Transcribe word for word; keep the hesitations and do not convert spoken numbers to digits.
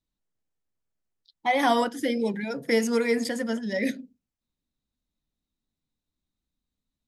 अरे हाँ, वो तो सही बोल रहे हो, फेसबुक और इंस्टा से पता चल जाएगा।